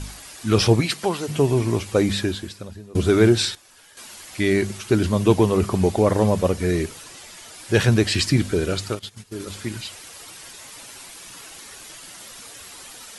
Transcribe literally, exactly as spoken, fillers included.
Los obispos de todos los países están haciendo los deberes que usted les mandó cuando les convocó a Roma para que dejen de existir pederastas entre las filas.